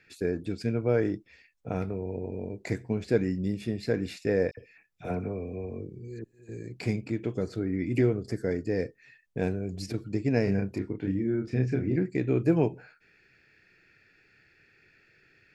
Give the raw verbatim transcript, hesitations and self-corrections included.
して、女性の場合、あの結婚したり妊娠したりして、あの研究とかそういう医療の世界であの持続できないなんていうことを言う先生もいるけど、でも